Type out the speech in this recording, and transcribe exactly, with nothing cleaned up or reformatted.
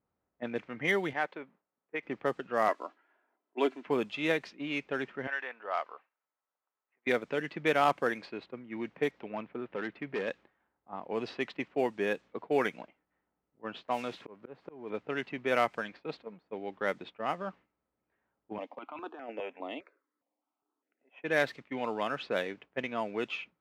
And then from here we have to pick the appropriate driver. We're looking for the G X E thirty-three hundred N driver. If you have a thirty-two bit operating system, you would pick the one for the thirty-two bit uh, or the sixty-four bit accordingly. We're installing this to a Vista with a thirty-two bit operating system, so we'll grab this driver. We want to click on the download link. It should ask if you want to run or save, depending on which